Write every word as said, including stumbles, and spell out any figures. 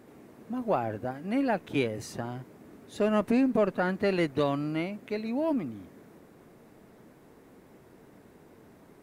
Ma guarda, nella Chiesa sono più importanti le donne che gli uomini.